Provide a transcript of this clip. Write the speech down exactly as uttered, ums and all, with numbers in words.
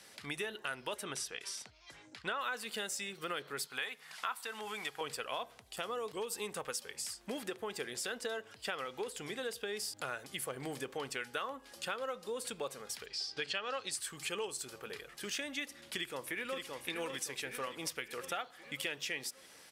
middle and bottom space. Now as you can see, when I press play, after moving the pointer up, camera goes in top space. Move the pointer in center, camera goes to middle space, and if I move the pointer down, camera goes to bottom space. The camera is too close to the player. To change it, click on Freeload. In Orbit section from Inspector tab, you can change